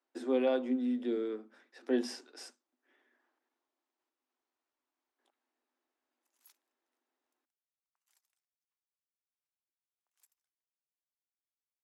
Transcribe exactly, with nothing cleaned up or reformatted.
Voilà, d'une île de qui s'appelle S S